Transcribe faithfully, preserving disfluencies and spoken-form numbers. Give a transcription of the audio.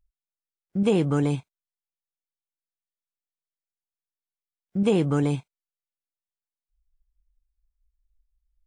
Debole. Debole.